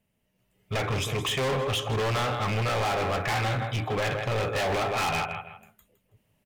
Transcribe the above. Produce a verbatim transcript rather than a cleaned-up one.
La construcció es corona amb una barbacana i coberta de teula àrab.